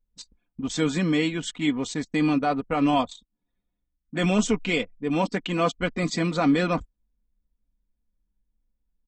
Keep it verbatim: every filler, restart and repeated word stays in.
dos seus e-mails que vocês têm mandado para nós. Demonstra o quê? Demonstra que nós pertencemos à mesma